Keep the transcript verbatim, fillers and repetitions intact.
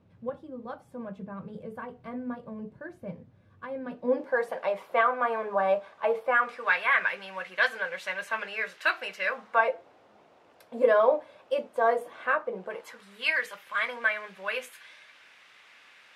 What he loves so much about me is I am my own person. I am my own person. I've found my own way. I've found who I am. I mean, what he doesn't understand is how many years it took me to, but, you know, it does happen. But it took years of finding my own voice